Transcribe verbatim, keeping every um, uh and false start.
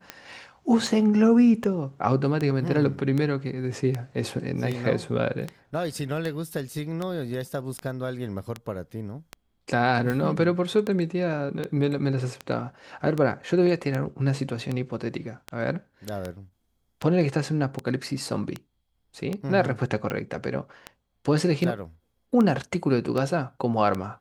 Usen globito. Automáticamente era lo Mm, primero que decía. Eso, una sí, hija de ¿no? su madre. No, y si no le gusta el signo, ya está buscando a alguien mejor para ti, ¿no? Claro, no, pero por suerte mi tía no- me, la- me las aceptaba. A ver, pará, yo te voy a tirar una situación hipotética. A ver, A ver. ponle que estás en un apocalipsis zombie. ¿Sí? No hay Ujú, respuesta correcta, pero puedes elegir claro. un artículo de tu casa como arma.